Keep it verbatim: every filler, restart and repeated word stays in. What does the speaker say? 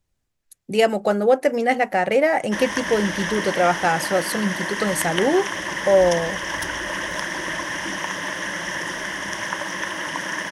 Digamos, cuando vos terminás la carrera, ¿en qué tipo de instituto trabajás? ¿Son son institutos de salud o...?